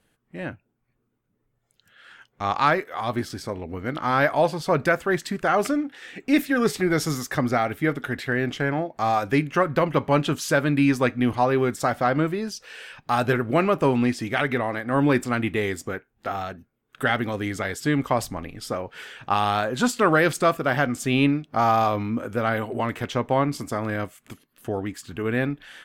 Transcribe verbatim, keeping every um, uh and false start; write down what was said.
Yeah. Uh, I obviously saw Little Women. I also saw Death Race two thousand. If you're listening to this as this comes out, if you have the Criterion channel, uh, they dr- dumped a bunch of seventies like new Hollywood sci-fi movies. Uh, they're one month only, so you got to get on it. Normally it's ninety days, but uh, grabbing all these, I assume, costs money. So uh, it's just an array of stuff that I hadn't seen um, that I want to catch up on since I only have th- four weeks to do it in.